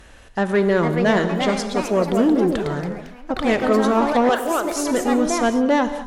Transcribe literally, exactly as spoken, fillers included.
Every now and then, just before blooming time, a plant goes off all at once, smitten with sudden death.